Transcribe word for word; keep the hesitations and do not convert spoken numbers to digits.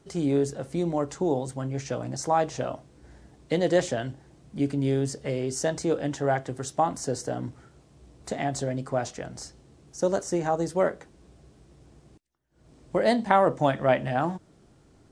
to use a few more tools when you're showing a slideshow. In addition, you can use a Sentio interactive response system to answer any questions. So let's see how these work. We're in PowerPoint right now.